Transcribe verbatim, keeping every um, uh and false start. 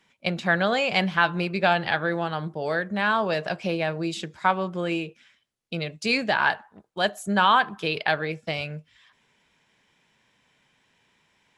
internally and have maybe gotten everyone on board now with, okay, yeah, we should probably, you know, do that. Let's not gate everything.